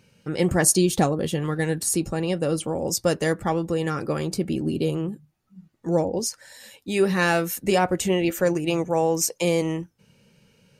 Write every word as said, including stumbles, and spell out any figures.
um, in prestige television. We're going to see plenty of those roles, but they're probably not going to be leading roles. You have the opportunity for leading roles in